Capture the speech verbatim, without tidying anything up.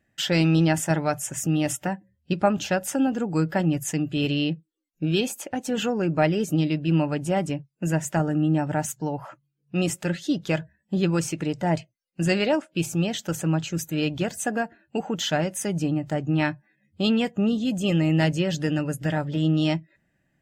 шея меня сорваться с места и помчаться на другой конец империи. Весть о тяжелой болезни любимого дяди застала меня врасплох. Мистер Хикер, его секретарь, заверял в письме, что самочувствие герцога ухудшается день ото дня, и нет ни единой надежды на выздоровление.